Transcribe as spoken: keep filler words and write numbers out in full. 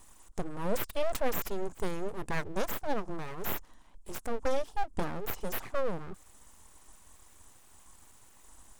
The most interesting thing about this little mouse is the way he builds his home.